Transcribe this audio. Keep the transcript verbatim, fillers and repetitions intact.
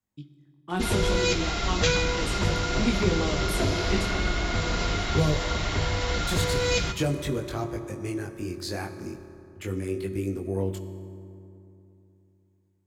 on social media, on the podcast, leave you alone. So it's well, just to jump to a topic that may not be exactly germane to being the world's